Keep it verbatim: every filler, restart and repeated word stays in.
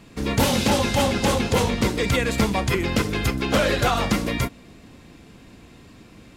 Pum, pum, pum, pum, pum, ¿qué quieres combatir? ¡Hey, la!